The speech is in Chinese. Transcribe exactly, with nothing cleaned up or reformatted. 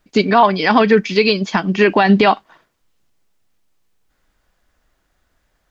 警告你，然后就直接给你强制关掉。